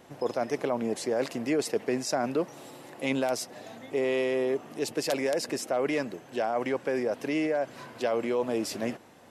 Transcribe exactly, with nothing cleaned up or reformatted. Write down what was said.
Importante que la Universidad del Quindío esté pensando en las eh, especialidades que está abriendo. Ya abrió pediatría, ya abrió medicina